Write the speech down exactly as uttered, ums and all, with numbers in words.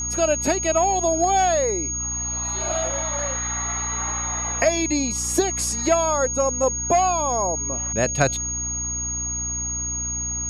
It's going to take it all the way. eighty-six yards on the bomb. That touch.